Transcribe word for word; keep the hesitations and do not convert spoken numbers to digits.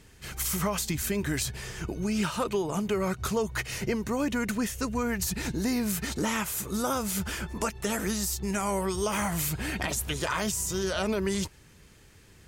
Frosty fingers, we huddle under our cloak, embroidered with the words, live, laugh, love, but there is no love, as the icy enemy